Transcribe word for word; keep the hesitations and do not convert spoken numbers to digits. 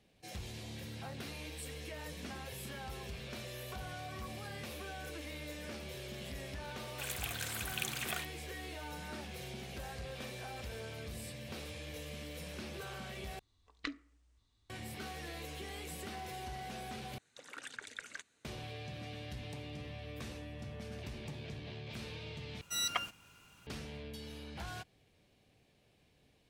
I need to get myself far away from here. You know, some days they are better than others. My hands made a case.